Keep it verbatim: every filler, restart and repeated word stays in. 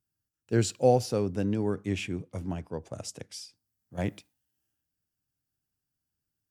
there's also the newer issue of microplastics, right?